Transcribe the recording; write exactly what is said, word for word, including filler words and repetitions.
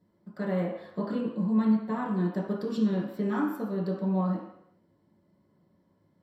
Кореї, окрім гуманітарної та потужної фінансової допомоги,